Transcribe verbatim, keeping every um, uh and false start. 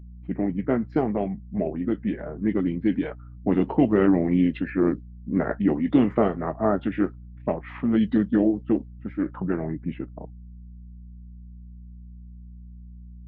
最终一旦降到某一个点，那个临界点，我就特别容易就是哪有一顿饭，哪怕就是少吃了一丢丢，就就是特别容易低血糖。